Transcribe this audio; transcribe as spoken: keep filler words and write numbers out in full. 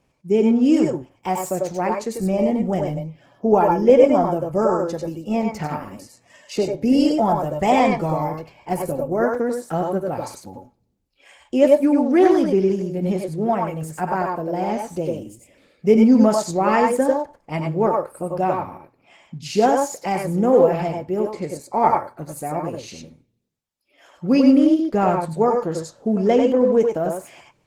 then you, as such righteous men and women who are living on the verge of the end times, should be on the vanguard as the workers of the gospel. If you really believe in his warnings about the last days, then you must rise up and work for God, just as Noah had built his ark of salvation. We need God's workers who labor with us